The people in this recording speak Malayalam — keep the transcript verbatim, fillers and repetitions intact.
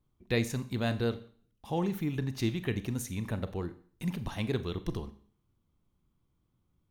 ടൈസൺ ഇവാൻഡർ ഹോളിഫീൽഡിന്റെ ചെവി കടിക്കുന്ന സീൻ കണ്ടപ്പോൾ എനിക്ക് ഭയങ്കര വെറുപ്പ് തോന്നി.